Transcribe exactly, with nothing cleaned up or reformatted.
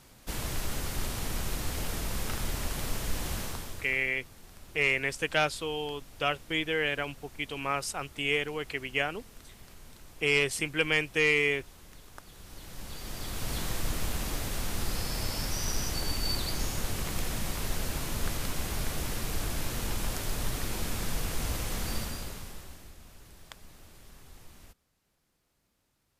Que eh, en este caso Darth Vader era un poquito más antihéroe que villano. Eh, simplemente